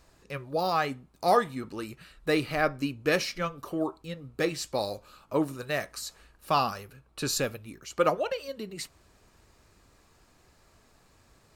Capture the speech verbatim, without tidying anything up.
and why, arguably, they have the best young core in baseball over the next five to seven years. But I want to end in these